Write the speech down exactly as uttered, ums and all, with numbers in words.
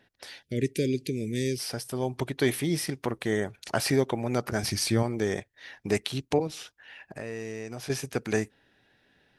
Ahorita el último mes ha estado un poquito difícil porque ha sido como una transición de, de equipos. Eh, no sé si te platiqué